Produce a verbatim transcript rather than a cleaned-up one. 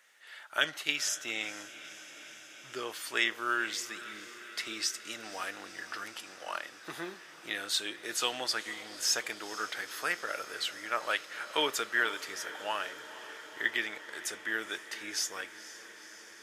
I'm tasting the flavors that you taste in wine when you're drinking wine. Mm-hmm. You know, so it's almost like you're getting second order type flavor out of this, where you're not like, oh, it's a beer that tastes like wine. You're getting, it's a beer that tastes like